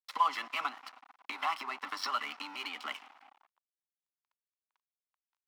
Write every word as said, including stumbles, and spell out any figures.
Explosion imminent. Evacuate the facility immediately.